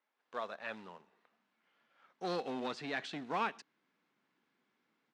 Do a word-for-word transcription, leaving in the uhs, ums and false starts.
brother Amnon? Or, or was he actually right